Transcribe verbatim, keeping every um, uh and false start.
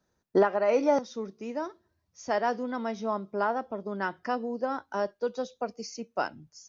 La graella de sortida serà d'una major amplada per donar cabuda a tots els participants.